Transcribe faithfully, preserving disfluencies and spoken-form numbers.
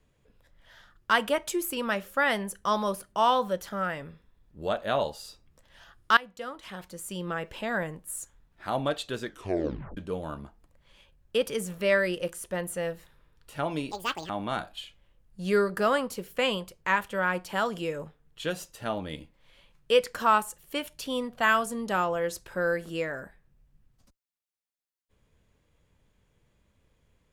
I get to see my friends almost all the time. What else? I don't have to see my parents. How much does it cost to dorm? It is very expensive. Tell me exactly how much. You're going to faint after I tell you. Just tell me. It costs fifteen thousand dollars per year.